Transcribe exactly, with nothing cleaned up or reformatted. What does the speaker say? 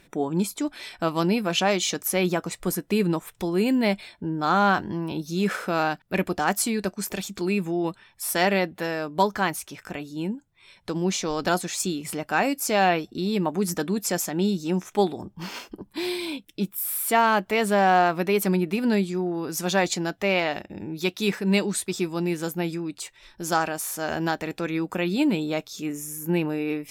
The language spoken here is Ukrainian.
повністю. Вони вважають, що це якось позитивно вплине на їх репутацію, таку страхітливу, серед балканських країн, тому що одразу ж всі їх злякаються і, мабуть, здадуться самі їм в полон. І ця теза видається мені дивною, зважаючи на те, яких неуспіхів вони зазнають зараз на території України, як і з ними